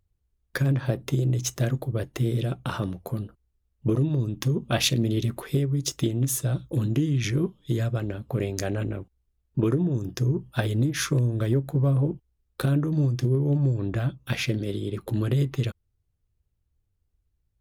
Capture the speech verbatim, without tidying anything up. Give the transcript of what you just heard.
kandi hatiine kitarikubateera aha mukono. Buri muntu ashemereire kuheebwa ekitiinisa ondiijo yaaba naakurengana nawe. Buri muntu aine enshonga y'okubaho kandi omuntu we w'omunda ashemereire kumureetera